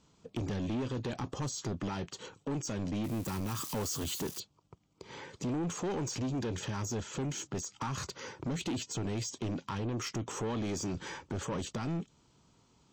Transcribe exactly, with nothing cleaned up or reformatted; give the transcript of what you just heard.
in der Lehre der Apostel bleibt und sein Leben danach ausrichtet. Die nun vor uns liegenden Verse fünf bis acht möchte ich zunächst in einem Stück vorlesen, bevor ich dann